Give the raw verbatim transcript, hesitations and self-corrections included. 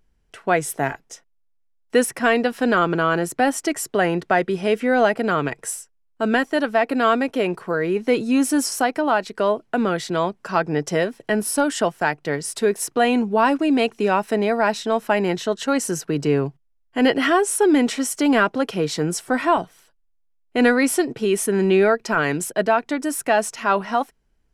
twice that. This kind of phenomenon is best explained by behavioral economics, a method of economic inquiry that uses psychological, emotional, cognitive, and social factors to explain why we make the often irrational financial choices we do. And it has some interesting applications for health. In a recent piece in the New York Times, a doctor discussed how health